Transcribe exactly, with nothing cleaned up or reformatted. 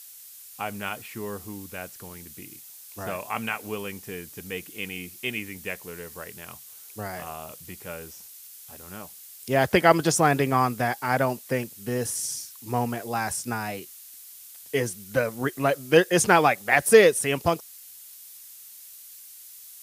I'm not sure who that's going to be. Right. So I'm not willing to to make any anything declarative right now. Right. Uh, because I don't know. Yeah, I think I'm just landing on that. I don't think this moment last night is the re- like. It's not like that's it. C M Punk